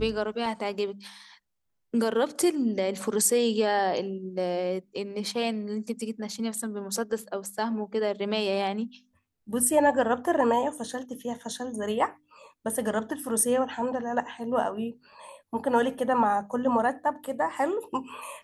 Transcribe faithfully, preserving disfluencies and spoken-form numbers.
جربيها هتعجبك. جربتي ال- الفروسية، ال- النشان اللي انت بتيجي تنشيني مثلا بمسدس او السهم وكده، الرماية يعني؟ بصي انا جربت الرمايه وفشلت فيها فشل ذريع، بس جربت الفروسيه والحمد لله لا حلوه قوي. ممكن اقولك كده مع كل مرتب كده حلو